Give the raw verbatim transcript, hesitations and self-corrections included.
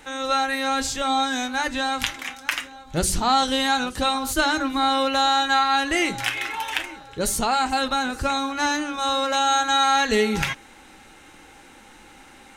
يا شاي نجف يا صاغي الكوثر مولانا علي يا صاحب الكون المولانا علي.